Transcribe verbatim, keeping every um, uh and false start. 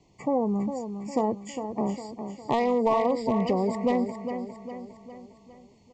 performance such as Iron Walrus and Joyce Glenn.